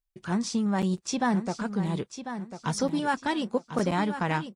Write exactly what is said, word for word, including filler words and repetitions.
関心は一番高くなる。遊びはかりごっこであるから、